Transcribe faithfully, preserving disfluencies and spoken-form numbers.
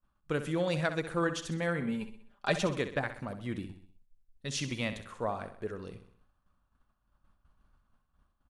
but if you only have the courage to marry me, I shall get back my beauty." And she began to cry bitterly.